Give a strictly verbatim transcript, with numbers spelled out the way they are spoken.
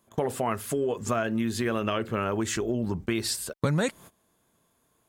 qualifying for the New Zealand Open. I wish you all the best. When Mick